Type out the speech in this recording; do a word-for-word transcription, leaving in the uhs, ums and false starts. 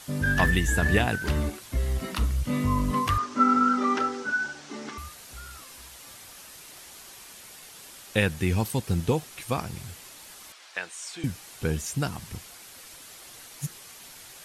av Lisa Bjärbo. Eddie har fått en dockvagn. En supersnabb.